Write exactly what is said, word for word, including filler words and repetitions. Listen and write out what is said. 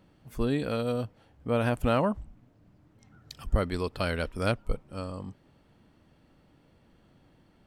hopefully uh, about a half an hour. I'll probably be a little tired after that, but um,